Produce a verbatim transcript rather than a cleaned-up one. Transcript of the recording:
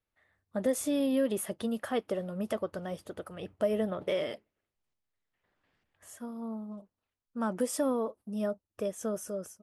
私より先に帰ってるの見たことない人とかもいっぱいいるので、そう。まあ部署によって、そうそうそ